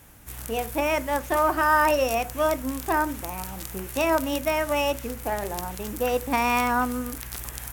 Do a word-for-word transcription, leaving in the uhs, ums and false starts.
He said so high it wouldn't come down to tell me the way to Far Landing Gate Town.